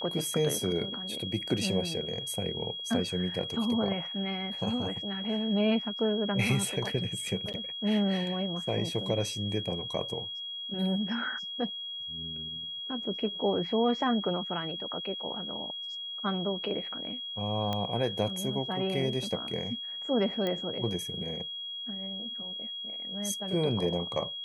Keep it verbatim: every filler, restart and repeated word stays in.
ゴテックセンクというかそういうス、感ちょっとじ。びっくりうしましたよん。ね。最後、最あ、初見た時とそうか。ですね。そうですね。あれ、名作だ名なとか、作ですよね。うん、思います、最初か本当に。ら死んでたのかと。うん。うん。あと結構、ショーシャンクの空にとか結構あの、感動系ですかね。ああ、あれ、あ脱のあた獄系でしたっりとか、けそうです、そうです、そうでそうす。ですよね。はい、そうですね。のやスプーンたりとかは、でなんか